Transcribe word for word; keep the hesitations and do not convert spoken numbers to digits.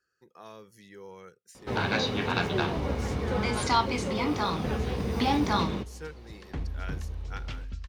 of your theory 나가시길 바랍니다. This stop is Biantong. Biantong. Certainly, it, as uh,